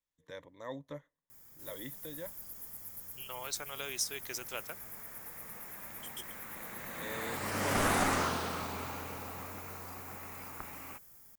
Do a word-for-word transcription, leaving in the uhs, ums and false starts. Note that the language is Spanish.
Eternauta. ¿La viste ya? No, esa no la he visto. ¿De qué se trata? Eh,